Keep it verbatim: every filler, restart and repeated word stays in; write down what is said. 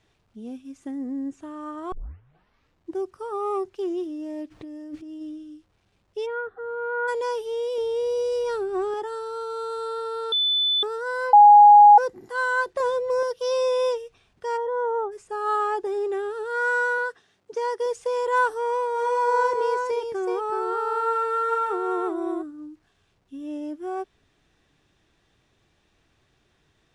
यह संसार दुखों की अटवी, यहाँ नहीं आराम। शुद्धात्म की करो साधना, जग से रहो निष्काम। ये भक्त